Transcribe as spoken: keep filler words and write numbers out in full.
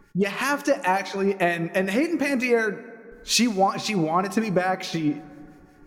You have to actually, and and Hayden Panettiere, she want she wanted to be back. She